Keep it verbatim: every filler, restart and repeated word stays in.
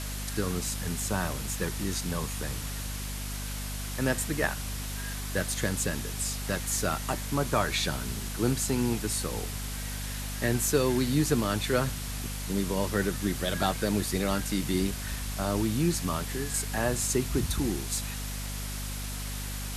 stillness and silence. There is no thing. And that's the gap. That's transcendence. That's uh, Atma Darshan, glimpsing the soul. And so we use a mantra. We've all heard of, we've read about them, we've seen it on T V. Uh, we use mantras as sacred tools.